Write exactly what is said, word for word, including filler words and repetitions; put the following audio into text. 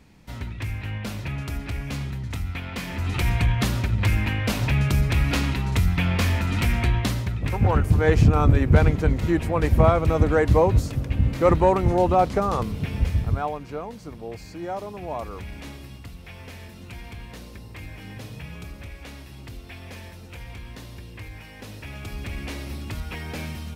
For more information on the Bennington Q twenty-five and other great boats, go to boating world dot com. I'm Alan Jones, and we'll see you out on the water.